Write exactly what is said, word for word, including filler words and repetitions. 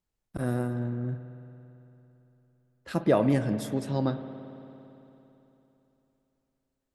嗯、它表面很粗糙吗？